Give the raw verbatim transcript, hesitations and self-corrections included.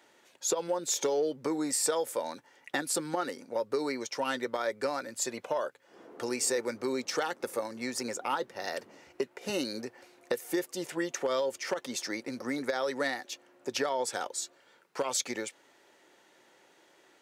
Someone stole Bowie's cell phone and some money while Bowie was trying to buy a gun in City Park. Police say when Bowie tracked the phone using his iPad, it pinged at fifty-three twelve Truckee Street in Green Valley Ranch, the Giles house. Prosecutors